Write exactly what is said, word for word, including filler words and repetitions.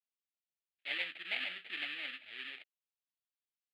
E lengi mane nitie mang'eny ahinya.